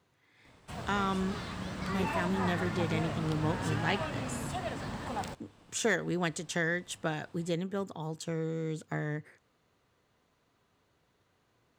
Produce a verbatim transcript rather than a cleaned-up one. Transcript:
Um, my family never did anything remotely like this. Sure, we went to church, but we didn't build altars or